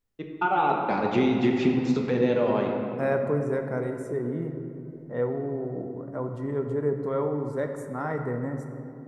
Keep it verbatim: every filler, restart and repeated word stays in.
Parado, cara, de, de filme de super-herói. É, pois é, cara, esse aí é o, é o, di- o diretor, é o Zack Snyder, né?